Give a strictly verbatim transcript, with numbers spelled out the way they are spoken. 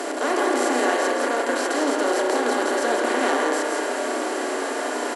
I don't say I should proper still those ones with his own hands.